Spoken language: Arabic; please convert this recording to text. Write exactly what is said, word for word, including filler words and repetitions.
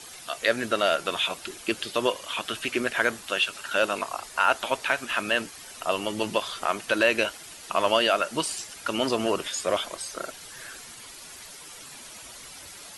يا ابني ده انا ده انا حط جبت طبق حطيت فيه كميه حاجات انت مش هتتخيلها. انا قعدت احط حاجات من الحمام على المطبخ على التلاجة على ميه على بص، كان منظر مقرف الصراحه بس.